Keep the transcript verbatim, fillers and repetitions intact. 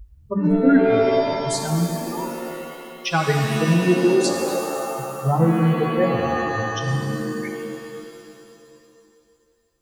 From the third day the sound of God, shouting from the voices, louder than the bell of the